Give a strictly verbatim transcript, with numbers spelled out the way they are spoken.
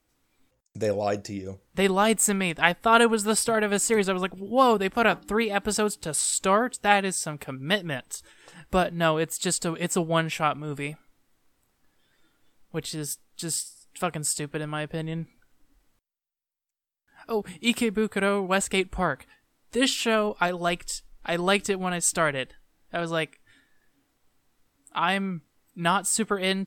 They lied to you. They lied to me. I thought it was the start of a series. I was like, whoa, they put out three episodes to start? That is some commitment. But no, it's just a it's a one-shot movie. Which is just fucking stupid in my opinion. Oh, Ikebukuro Westgate Park. This show, I liked I liked it when I started. I was like, I'm not super into